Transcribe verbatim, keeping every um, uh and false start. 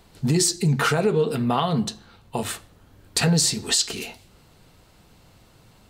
this incredible amount of Tennessee whiskey.